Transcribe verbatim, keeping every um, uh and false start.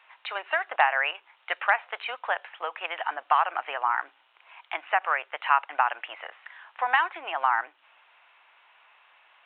To insert the battery, depress the two clips located on the bottom of the alarm and separate the top and bottom pieces. For mounting the alarm,